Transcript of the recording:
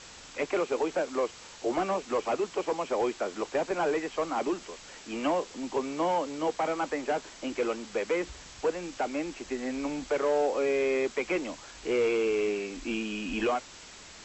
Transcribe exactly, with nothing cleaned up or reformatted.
Es que los egoístas, los humanos, los adultos somos egoístas. Los que hacen las leyes son adultos y no, no, no paran a pensar en que los bebés pueden también, si tienen un perro eh, pequeño eh, y, y lo hacen